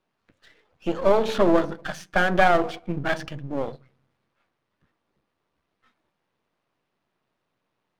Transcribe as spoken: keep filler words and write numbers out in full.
He also was a standout in basketball.